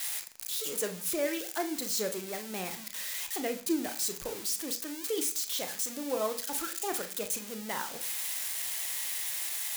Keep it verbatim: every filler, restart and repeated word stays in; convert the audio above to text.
He is a very undeserving young man, and I do not suppose there's the least chance in the world of her ever getting him now."